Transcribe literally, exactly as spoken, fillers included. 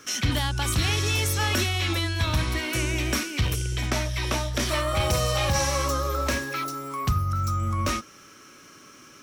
До последней своей минуты.